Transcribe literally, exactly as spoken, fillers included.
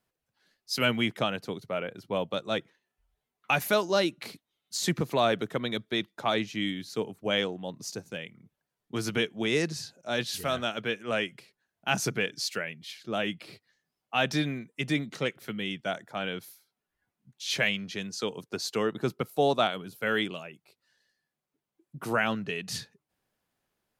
Simone, we've kind of talked about it as well, but like, I felt like Superfly becoming a big kaiju sort of whale monster thing was a bit weird. I just yeah. found that a bit like, that's a bit strange. Like, I didn't, it didn't click for me, that kind of change in sort of the story, because before that it was very like grounded